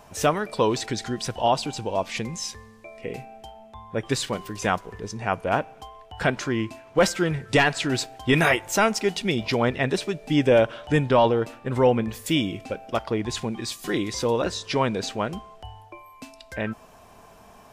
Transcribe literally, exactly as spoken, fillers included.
Some are closed because groups have all sorts of options. Okay, like this one, for example, doesn't have that. Country Western Dancers Unite. Sounds good to me. Join, and this would be the Lynn Dollar enrollment fee, but luckily this one is free. So let's join this one. And